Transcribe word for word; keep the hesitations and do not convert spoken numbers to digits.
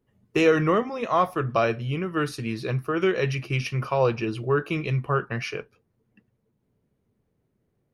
They are normally offered by the universities and further education colleges working in partnership.